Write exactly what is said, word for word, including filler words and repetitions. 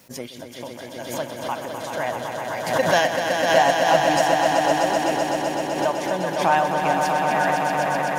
That's like a popular strategy, right? that, that, that abusive people will do. They'll turn their child against parents.